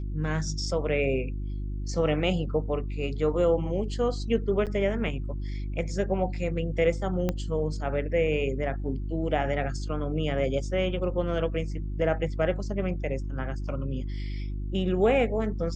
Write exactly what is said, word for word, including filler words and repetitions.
más sobre, sobre México, porque yo veo muchos youtubers de allá de México. Entonces como que me interesa mucho saber de, de la cultura, de la gastronomía de allá. Ese yo creo que uno de los princip- de las principales cosas que me interesa, la gastronomía. Y luego, entonces,